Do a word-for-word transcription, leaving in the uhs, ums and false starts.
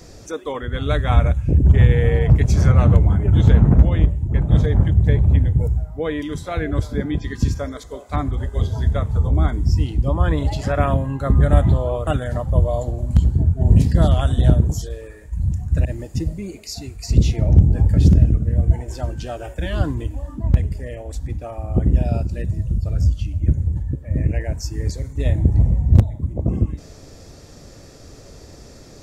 della gara che, che ci sarà domani. Giuseppe, vuoi, che tu sei più tecnico, vuoi illustrare ai nostri amici che ci stanno ascoltando di cosa si tratta domani? Sì, domani ci sarà un campionato, una prova unica, Allianz tra M T B e X C O del Castello, che organizziamo già da tre anni e che ospita gli atleti di tutta la Sicilia, eh, ragazzi esordienti.